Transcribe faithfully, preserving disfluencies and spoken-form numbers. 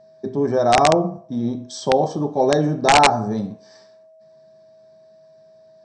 diretor-geral e sócio do Colégio Darwin.